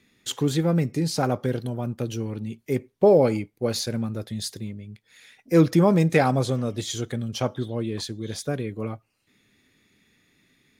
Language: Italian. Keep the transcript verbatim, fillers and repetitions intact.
Esclusivamente in sala per novanta giorni e poi può essere mandato in streaming. E ultimamente Amazon ha deciso che non c'ha più voglia di seguire 'sta regola